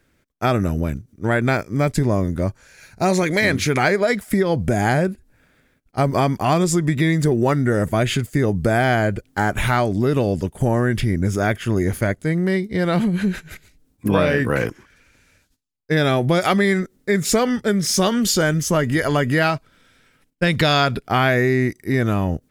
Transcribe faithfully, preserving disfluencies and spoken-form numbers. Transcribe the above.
I don't know when, right? Not not too long ago. I was like, man, should I like feel bad? I'm I'm honestly beginning to wonder if I should feel bad at how little the quarantine is actually affecting me, you know? Right, like, right. You know, but I mean, in some in some sense, like yeah, like yeah, thank God I, you know,